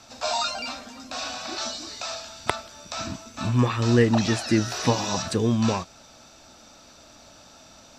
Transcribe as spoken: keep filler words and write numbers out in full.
My legend just evolved, oh my.